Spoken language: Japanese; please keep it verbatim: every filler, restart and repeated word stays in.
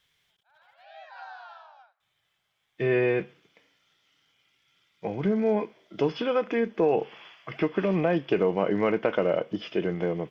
えー、俺もどちらかというと、極論ないけど、まあ生まれたから生きてるんだよな